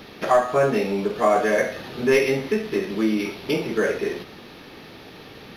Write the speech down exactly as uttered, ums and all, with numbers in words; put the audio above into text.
are funding the project, they insisted we integrate it.